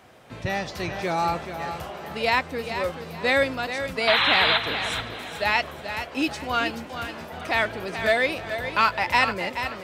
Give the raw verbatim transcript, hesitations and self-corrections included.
Fantastic job. The actors were very much their characters. That, that each one character was very uh, adamant